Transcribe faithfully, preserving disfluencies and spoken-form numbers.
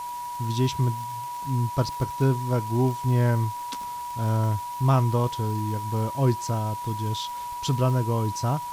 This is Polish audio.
widzieliśmy perspektywę głównie e, Mando, czyli jakby ojca, tudzież przybranego ojca.